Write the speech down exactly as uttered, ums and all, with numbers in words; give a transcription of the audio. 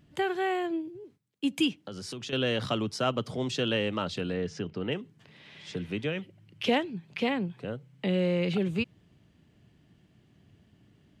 יותר איטי. אז זה סוג של חלוצה בתחום של מה? של סרטונים? של וידאוים? כן, כן. כן? של וידאו.